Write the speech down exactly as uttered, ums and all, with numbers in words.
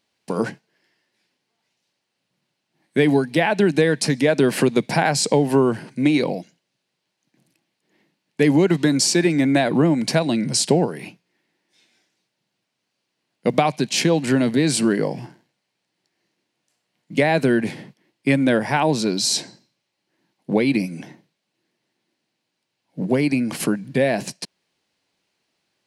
They were gathered there together for the Passover meal. They would have been sitting in that room telling the story about the children of Israel gathered in their houses, waiting, waiting for death